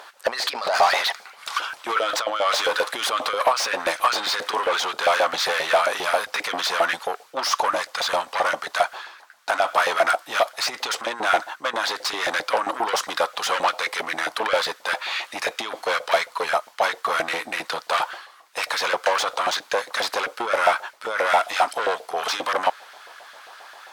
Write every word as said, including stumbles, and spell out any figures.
Ja mitäs Kimmo tähän aiheeseen? Juuri näitä samoja asioita, että kyllä se on tuo asenne, asenne sen turvallisuuteen ajamiseen ja, ja tekemiseen on niin kuin uskon, että se on parempi tänä päivänä. Ja sitten jos mennään, mennään sitten siihen, että on ulosmitattu se oma tekeminen ja tulee sitten niitä tiukkoja paikkoja, paikkoja niin, niin tota, ehkä siellä jopa osataan sitten käsitellä pyörää, pyörää ihan ok. Siinä varmaan